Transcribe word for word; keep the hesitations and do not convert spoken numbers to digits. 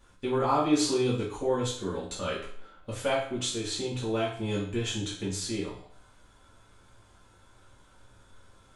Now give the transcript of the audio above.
They were obviously of the chorus girl type, a fact which they seemed to lack the ambition to conceal.